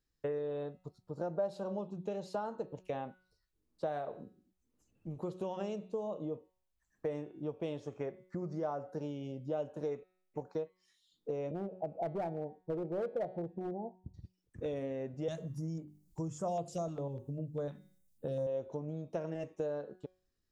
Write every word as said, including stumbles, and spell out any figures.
E pot- potrebbe essere molto interessante perché, cioè, in questo momento io, pe- io penso che più di altri di altre epoche eh, noi ab- abbiamo, tra virgolette, la fortuna eh, di, di con i social o comunque eh, con internet, eh, che